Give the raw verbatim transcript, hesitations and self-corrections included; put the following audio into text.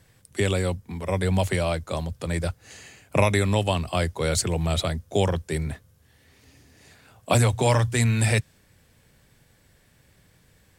vielä jo Radio Mafia-aikaa, mutta niitä Radio Novan aikoja. Silloin mä sain kortin, ajokortin heti.